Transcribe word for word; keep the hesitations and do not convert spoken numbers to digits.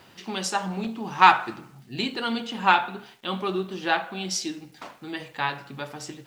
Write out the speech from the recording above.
Começar muito rápido, literalmente rápido, é um produto já conhecido no mercado que vai facilitar